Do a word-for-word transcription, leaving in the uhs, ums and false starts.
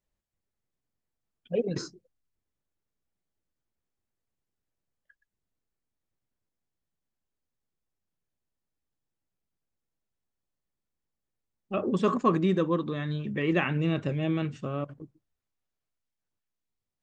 ايوه بس آه، وثقافة جديدة برضو يعني بعيدة عننا تماما ف